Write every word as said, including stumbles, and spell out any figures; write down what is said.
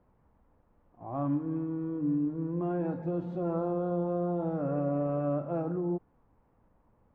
عَمَّ يَتَسَاءَلُونَ